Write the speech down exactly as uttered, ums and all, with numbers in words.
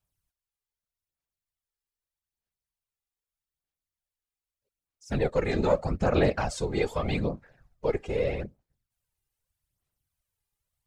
Salió corriendo a contarle a su viejo amigo, porque